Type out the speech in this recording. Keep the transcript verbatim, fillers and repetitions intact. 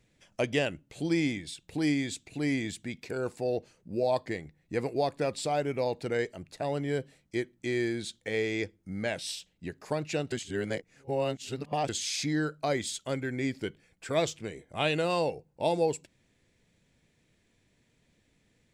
Again, please, please, please be careful walking. You haven't walked outside at all today. I'm telling you, it is a mess. You crunch on this here and they want to the pot, sheer ice underneath it. Trust me, I know. Almost.